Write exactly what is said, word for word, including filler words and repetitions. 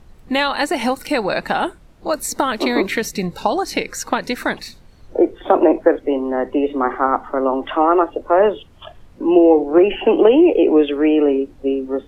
Now, as a healthcare worker, what sparked mm-hmm. your interest in politics? Quite different. It's something that's been uh, dear to my heart for a long time, I suppose. More recently, it was really the